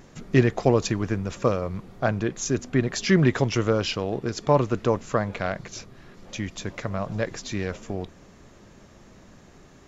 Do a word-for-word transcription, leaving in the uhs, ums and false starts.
inequality within the firm, and it's it's been extremely controversial. It's part of the Dodd-Frank Act, due to come out next year for